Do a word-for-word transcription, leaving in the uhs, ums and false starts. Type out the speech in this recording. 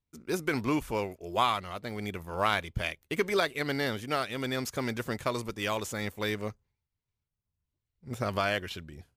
it's been blue for a while now. I think we need a variety pack. It could be like M and M's. You know how M and M's come in different colors, but they all the same flavor? That's how Viagra should be.